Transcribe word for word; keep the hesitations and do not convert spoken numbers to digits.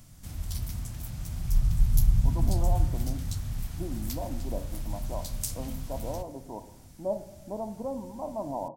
Och då menar jag inte med himlen direkt som att jag önskar väl och så. Men med de drömmar man har